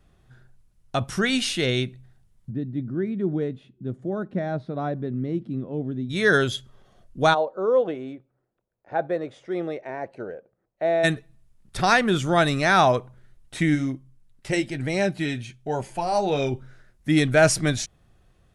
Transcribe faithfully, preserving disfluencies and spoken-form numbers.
appreciate the degree to which the forecasts that I've been making over the years, while early, have been extremely accurate. And time is running out to take advantage or follow the investments